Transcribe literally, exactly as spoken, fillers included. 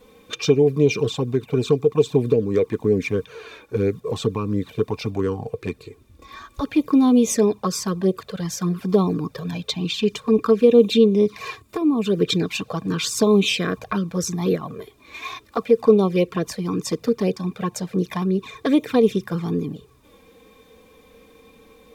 czy również osoby, które są po prostu w domu i opiekują się osobami, które potrzebują opieki? Opiekunami są osoby, które są w domu, to najczęściej członkowie rodziny, to może być na przykład nasz sąsiad albo znajomy. Opiekunowie pracujący tutaj są pracownikami wykwalifikowanymi.